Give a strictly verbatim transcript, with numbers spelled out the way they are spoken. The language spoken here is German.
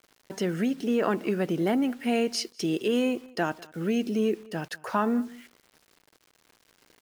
Readly und über die Landingpage de punkt readly punkt com